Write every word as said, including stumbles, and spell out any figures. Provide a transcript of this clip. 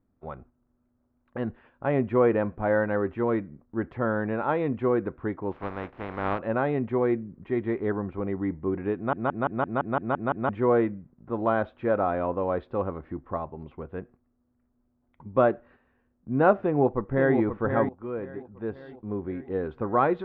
one. And I enjoyed Empire, and I enjoyed Return, and I enjoyed the prequels when they came out, and I enjoyed J J Abrams when he rebooted it, and not not not not not not not not, not enjoyed The Last Jedi, although I still have a few problems with it. But nothing will prepare will you prepare for how good this movie is. The Rise